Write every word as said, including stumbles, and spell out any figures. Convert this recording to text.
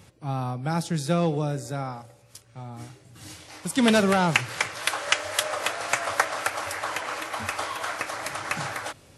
Uh, Master Zoe was, uh, uh, let's give him another round.